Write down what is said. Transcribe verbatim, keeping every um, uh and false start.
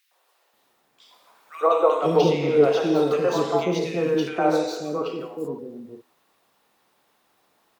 ロンドンの牧牛がとても尊敬しているチャールス・スプロキの